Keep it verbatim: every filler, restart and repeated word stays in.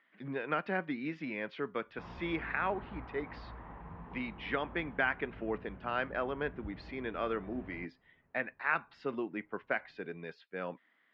n- not to have the easy answer, but to see how he takes the jumping back and forth in time element that we've seen in other movies and absolutely perfects it in this film.